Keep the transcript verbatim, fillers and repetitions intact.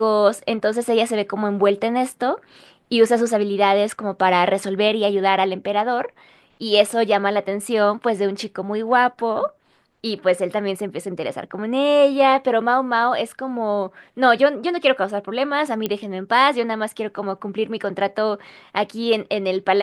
Entonces ella se ve como envuelta en esto y usa sus habilidades como para resolver y ayudar al emperador. Y eso llama la atención pues de un chico muy guapo. Y pues él también se empieza a interesar como en ella, pero Mao Mao es como, no, yo, yo no quiero causar problemas, a mí déjenme en paz, yo nada más quiero como cumplir mi contrato aquí en, en el palacio